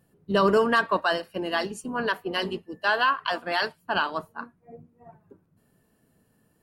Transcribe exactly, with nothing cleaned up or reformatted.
Logró una Copa del Generalísimo en la final disputada al Real Zaragoza.